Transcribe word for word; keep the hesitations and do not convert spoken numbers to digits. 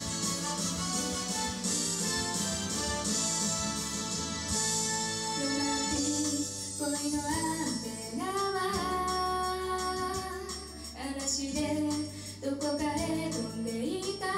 恋の雨が嵐でどこかへ飛んでいた